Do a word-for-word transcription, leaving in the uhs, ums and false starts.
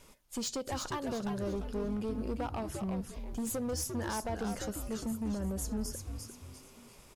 Sie steht auch anderen Religionen gegenüber offen, diese müssten aber den christlichen Humanismus